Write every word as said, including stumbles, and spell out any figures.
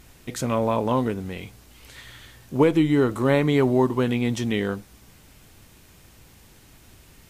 Nick's done a lot longer than me. Whether you're a Grammy award-winning engineer,